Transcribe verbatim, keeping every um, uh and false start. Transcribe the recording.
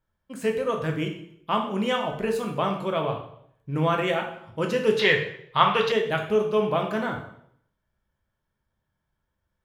ᱥᱮᱴᱮᱨᱚᱜ ᱫᱷᱟᱹᱵᱤᱡ ᱟᱢ ᱩᱱᱤᱭᱟᱜ ᱚᱯᱟᱨᱮᱥᱚᱱ ᱵᱟᱢ ᱠᱚᱨᱟᱣᱟ, ᱱᱚᱣᱟ ᱨᱮᱭᱟᱜ ᱚᱡᱮ ᱫᱚ ᱪᱮᱫ? ᱟᱢ ᱫᱚ ᱪᱮᱫ ᱰᱟᱠᱛᱚᱨ ᱫᱚᱢ ᱵᱟᱝ ᱠᱟᱱᱟ ?